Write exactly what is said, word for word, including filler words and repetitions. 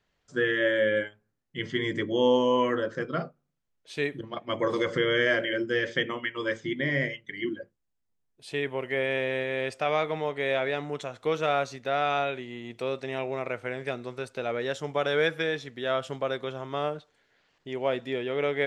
de Infinity War, etcétera. Sí, Yo me me acuerdo que fue a nivel de fenómeno de cine increíble. sí, porque estaba como que habían muchas cosas y tal, y todo tenía alguna referencia, entonces te la veías un par de veces y pillabas un par de cosas más. Y guay, tío, yo creo que